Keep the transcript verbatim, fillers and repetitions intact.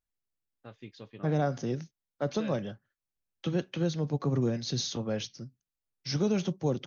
Está fixo ao Está final. garantido. Então, Sério? olha, tu, vê- tu vês uma pouca vergonha, não sei se soubeste. Jogadores do Porto